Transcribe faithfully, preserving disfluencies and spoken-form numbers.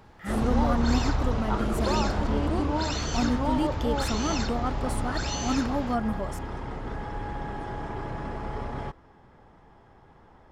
हाम्रो मनमोहक रूपमा डिजाइन गरिएको अनुकूलित केकसँग डरको स्वाद अनुभव गर्नुहोस्।